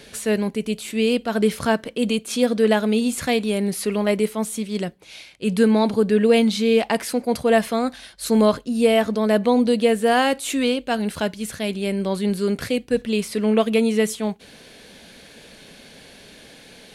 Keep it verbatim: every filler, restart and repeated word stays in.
Personnes ont été tuées par des frappes et des tirs de l'armée israélienne, selon la défense civile. Et deux membres de l'O N G Action contre la faim sont morts hier dans la bande de Gaza, tués par une frappe israélienne dans une zone très peuplée, selon l'organisation.